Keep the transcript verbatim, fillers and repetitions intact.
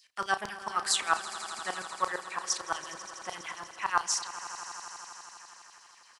Eleven o'clock struck, then a quarter past eleven, then half past.